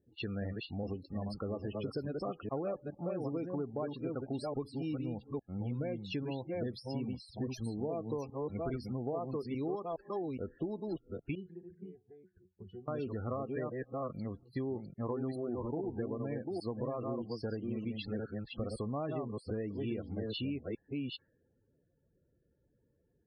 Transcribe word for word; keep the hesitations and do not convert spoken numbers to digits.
чи не можуть нам сказати, що це не так, але ми звикли бачити таку спокійність Німеччину, не всім скучнувато, непрізнувато, і от тут починають грати в цю рольову гру, де вони зображують середньовічних персонажів, це є мечі,